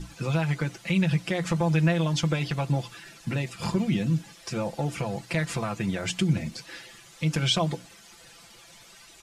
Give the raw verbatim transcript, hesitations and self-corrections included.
Het was eigenlijk het enige kerkverband in Nederland zo'n beetje wat nog bleef groeien, terwijl overal kerkverlating juist toeneemt. Interessant